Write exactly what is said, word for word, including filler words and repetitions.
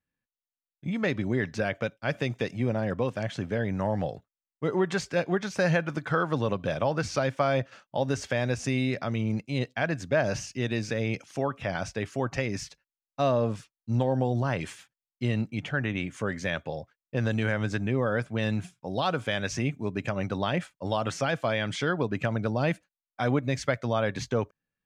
You may be weird, Zach, but I think that you and I are both actually very normal. We're, we're just we're just ahead of the curve a little bit. All this sci-fi, all this fantasy. I mean, it, at its best, it is a forecast, a foretaste of normal life in eternity, for example, in the new heavens and new earth, when a lot of fantasy will be coming to life. A lot of sci-fi, I'm sure, will be coming to life. I wouldn't expect a lot of dystopia